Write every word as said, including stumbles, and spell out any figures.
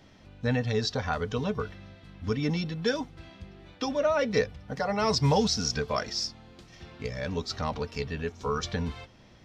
than it is to have it delivered. What do you need to do? Do what I did. I got an osmosis device. Yeah, it looks complicated at first, and